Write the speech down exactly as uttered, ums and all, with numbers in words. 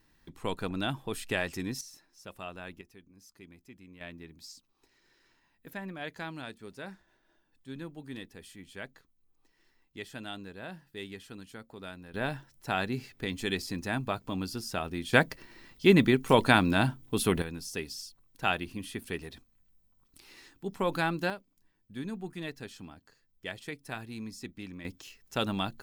Programına hoş geldiniz, sefalar getirdiniz kıymetli dinleyenlerimiz. Efendim Erkam Radyo'da dünü bugüne taşıyacak, yaşananlara ve yaşanacak olanlara tarih penceresinden bakmamızı sağlayacak yeni bir programla huzurlarınızdayız. Tarihin Şifreleri. Bu programda dünü bugüne taşımak, gerçek tarihimizi bilmek, tanımak,